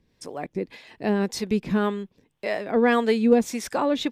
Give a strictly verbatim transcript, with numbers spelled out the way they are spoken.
elected uh, to become uh, around the U S C Scholarship